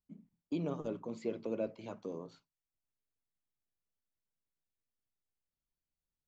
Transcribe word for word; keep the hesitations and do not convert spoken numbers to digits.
y nos da el concierto gratis a todos.